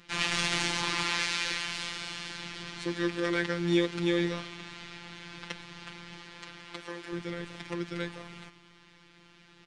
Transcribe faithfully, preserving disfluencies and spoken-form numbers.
食欲がないか、にお匂いが。食べてないか、食べてないか。